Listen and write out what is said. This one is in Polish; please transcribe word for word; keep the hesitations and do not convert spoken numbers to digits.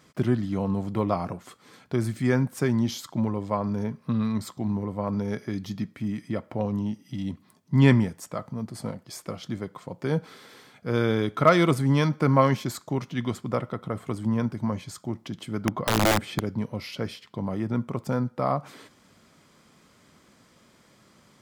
trylionów dolarów. To jest więcej niż skumulowany, mm, skumulowany G D P Japonii i Niemiec. Tak? No to są jakieś straszliwe kwoty. Kraje rozwinięte mają się skurczyć, gospodarka krajów rozwiniętych ma się skurczyć według I M F średnio o sześć przecinek jeden procent.